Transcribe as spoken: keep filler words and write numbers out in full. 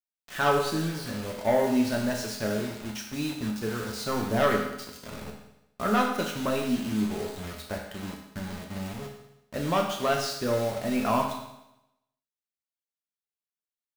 houses and of all these unnecessary, which we consider as so very unsustainable, are not such mighty evils in respect to each primitive neighbor, and much less still any obstacle